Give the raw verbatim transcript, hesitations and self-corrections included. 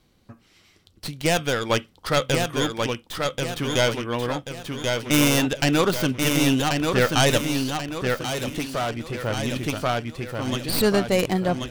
together, like tra- together, as a group, like, like tra- as two guys, like rolling around, as two guys. And I noticed them divvying up their items. Their items. You take five, you take five, you take five, you take five. So that they end up